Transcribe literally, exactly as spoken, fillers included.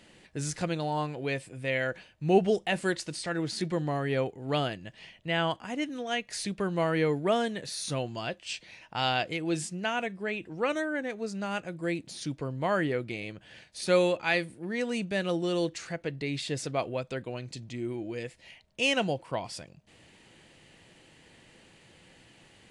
This is coming along with their mobile efforts that started with Super Mario Run. Now, I didn't like Super Mario Run so much. Uh, it was not a great runner, and it was not a great Super Mario game. So I've really been a little trepidatious about what they're going to do with Animal Crossing.